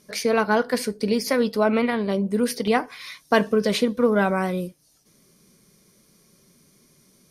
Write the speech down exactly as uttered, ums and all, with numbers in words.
És una protecció legal que s'utilitza habitualment en la indústria per protegir el programari.